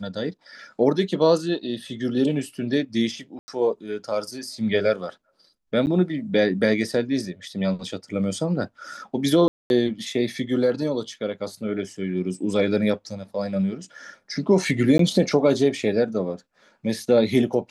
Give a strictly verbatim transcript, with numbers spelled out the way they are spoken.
dair. Oradaki bazı e, figürlerin üstünde değişik U F O e, tarzı simgeler var. Ben bunu bir bel- belgeselde izlemiştim yanlış hatırlamıyorsam da. O biz o e, şey figürlerden yola çıkarak aslında öyle söylüyoruz. Uzaylıların yaptığına falan inanıyoruz. Çünkü o figürlerin içinde çok acayip şeyler de var. Mesela helikopter